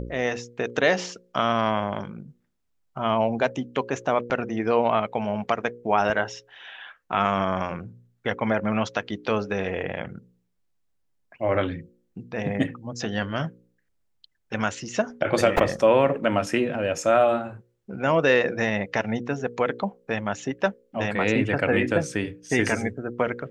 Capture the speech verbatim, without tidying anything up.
Este, tres, a, a un gatito que estaba perdido a como un par de cuadras. Ah, fui a comerme unos taquitos de, Órale. de, ¿cómo se llama? De maciza, Tacos al de, pastor, de masita, de asada. no, de, de carnitas de puerco, de masita, de Ok, de maciza se dice. carnitas, sí, Sí, sí, sí, sí. carnitas de puerco.